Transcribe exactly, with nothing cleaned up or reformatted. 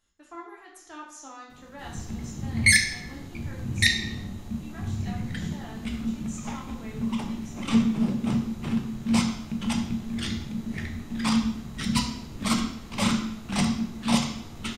The farmer had stopped sawing to rest in his spinning, and when he heard the singing, he rushed out of the shed and chased Tom away with the pigs.